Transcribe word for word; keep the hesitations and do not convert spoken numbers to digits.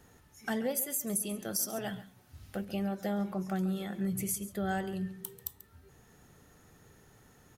A veces me siento sola, porque no tengo compañía, necesito a alguien.